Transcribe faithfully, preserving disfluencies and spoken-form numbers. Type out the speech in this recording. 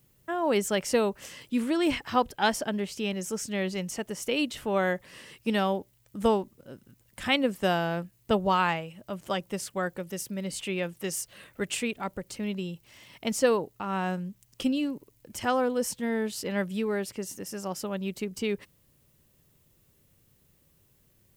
now is like, so you've really helped us understand as listeners and set the stage for, you know, the kind of the the why of like this work, of this ministry, of this retreat opportunity. And so um, can you tell our listeners and our viewers, because this is also on YouTube too,